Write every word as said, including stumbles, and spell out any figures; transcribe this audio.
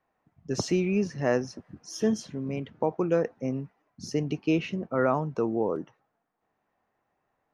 The series has since remained popular in syndication around the world.